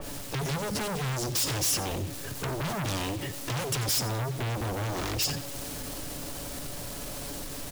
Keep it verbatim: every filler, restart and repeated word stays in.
Everything has its destiny, but one day that destiny will be realized.